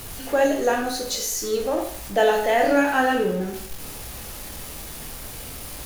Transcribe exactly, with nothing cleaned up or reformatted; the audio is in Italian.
Sequel l'anno successivo, Dalla Terra alla Luna.